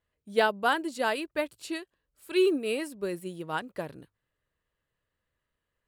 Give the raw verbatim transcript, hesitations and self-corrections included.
یا بنٛد جایہِ پٮ۪ٹھ چھِ فری نیز بٲزی یِوان کرنہٕ۔